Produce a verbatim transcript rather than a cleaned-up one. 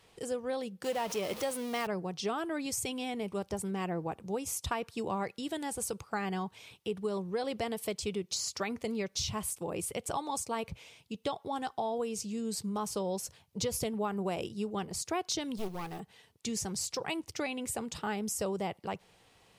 is a really good idea. It doesn't matter what genre you sing in. It doesn't matter what voice type you are. Even as a soprano, it will really benefit you to strengthen your chest voice. It's almost like you don't want to always use muscles just in one way. You want to stretch them. You want to do some strength training sometimes so that like